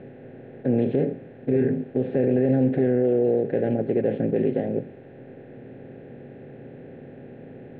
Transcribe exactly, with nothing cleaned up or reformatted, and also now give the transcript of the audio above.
नीचे, फिर उससे अगले दिन हम फिर केदारनाथ जी के दर्शन के लिए जाएंगे।